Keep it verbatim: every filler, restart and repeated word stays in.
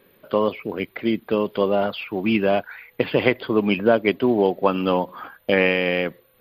todos sus escritos, toda su vida, ese gesto de humildad que tuvo cuando eh,